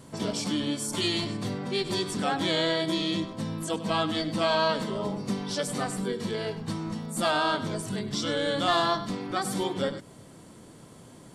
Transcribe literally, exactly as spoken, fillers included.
Ze śliskich piwnic kamieni, co pamiętają szesnasty wiek, zamiast Węgrzyna na słupek